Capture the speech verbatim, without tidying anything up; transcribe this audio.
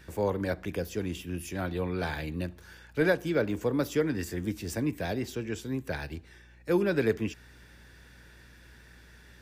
forme e applicazioni istituzionali online relative all'informazione dei servizi sanitari e sociosanitari è una delle principali